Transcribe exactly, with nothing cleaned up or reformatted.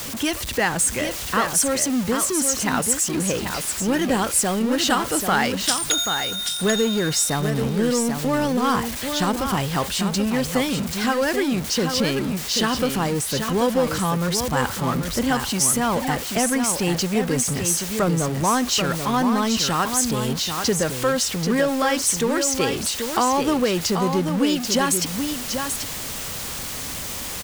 Gift basket. Gift Outsourcing basket. business Outsourcing tasks business you hate. Tasks what you about hate. selling what with about Shopify? Selling with Shopify? Whether you're selling Whether a little selling or a lot, or Shopify lot. helps you Shopify do your thing. You do However your thing. you cha-ching. Shopify is the Shopify global is commerce global platform commerce that helps you sell at every stage of your business. From the launch your online shop stage to the first real-life store stage, all the way to the did we just